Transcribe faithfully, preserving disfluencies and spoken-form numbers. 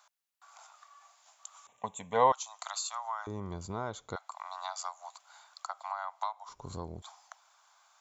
У тебя очень красивое имя, знаешь, как меня зовут, как мою бабушку зовут.